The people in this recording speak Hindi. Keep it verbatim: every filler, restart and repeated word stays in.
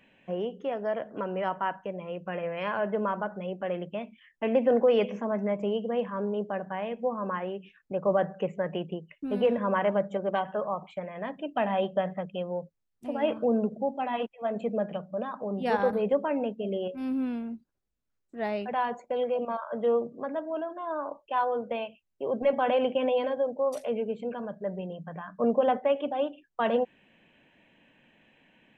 भाई कि अगर मम्मी पापा आपके नहीं पढ़े हुए हैं और जो माँ बाप नहीं पढ़े लिखे हैं, एटलीस्ट उनको ये तो समझना चाहिए कि भाई हम नहीं पढ़ पाए, वो हमारी देखो बदकिस्मती थी। लेकिन हम्म। हमारे बच्चों के पास तो ऑप्शन है ना कि पढ़ाई कर सके वो। तो भाई या उनको पढ़ाई से वंचित मत रखो ना, उनको या तो भेजो पढ़ने के लिए। हम्म। राइट। बट आजकल के माँ जो मतलब वो लोग ना क्या बोलते हैं कि उतने पढ़े लिखे नहीं है ना, तो उनको एजुकेशन का मतलब भी नहीं पता। उनको लगता है कि भाई पढ़ेंगे